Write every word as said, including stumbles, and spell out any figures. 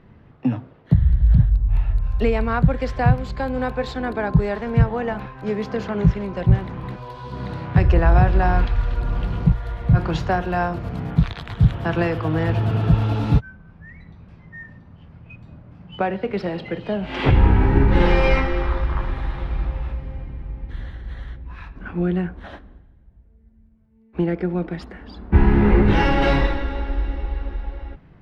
No. Le llamaba porque estaba buscando una persona para cuidar de mi abuela y he visto su anuncio en internet. Hay que lavarla, acostarla, darle de comer. Parece que se ha despertado. Abuela, mira qué guapa estás.